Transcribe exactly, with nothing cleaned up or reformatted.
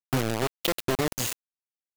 quatre-vingt-dix